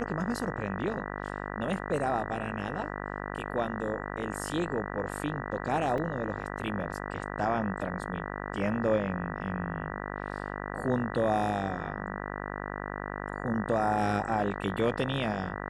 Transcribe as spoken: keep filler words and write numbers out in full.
lo que más me sorprendió. No me esperaba para nada que cuando el ciego por fin tocara a uno de los streamers que estaban transmitiendo en, en junto a junto a, al que yo tenía